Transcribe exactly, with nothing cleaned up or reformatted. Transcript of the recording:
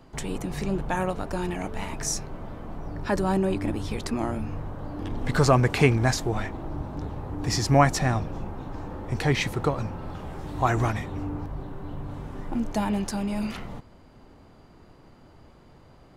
Street and feeling the barrel of a gun at our backs. How do I know you're gonna be here tomorrow? Because I'm the king, that's why. This is my town. In case you've forgotten, I run it. I'm done, Antonio.